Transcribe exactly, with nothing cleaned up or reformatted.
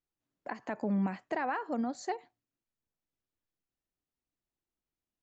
hasta con más trabajo, no sé.